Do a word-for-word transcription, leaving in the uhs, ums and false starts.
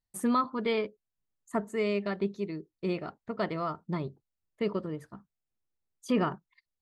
スマホで撮影ができる映画とかではないということですか？違う。